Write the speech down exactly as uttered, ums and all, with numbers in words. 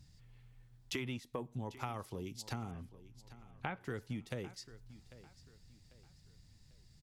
J D spoke more powerfully each time. After a few takes,